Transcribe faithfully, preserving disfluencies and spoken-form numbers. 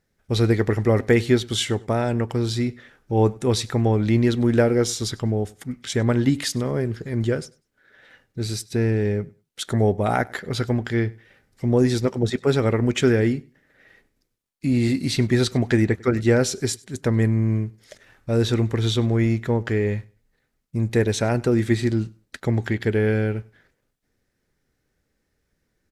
O sea, de que, por ejemplo, arpegios, pues Chopin o cosas así. O, o así como líneas muy largas, o sea, como f- se llaman licks, ¿no? En, en jazz. Es este, pues como Bach, o sea, como que, como dices, ¿no? Como si puedes agarrar mucho de ahí. Y, y si empiezas como que directo al jazz, es, es también ha de ser un proceso muy como que interesante o difícil como que querer.